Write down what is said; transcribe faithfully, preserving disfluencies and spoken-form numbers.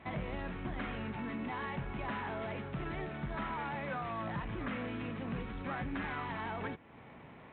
Airplanes in the night sky, like shooting stars. I can really use a wish right now.